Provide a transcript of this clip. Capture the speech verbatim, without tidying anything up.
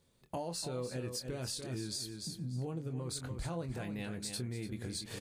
also, also at its best, is, is one of the most compelling dynamics to me, because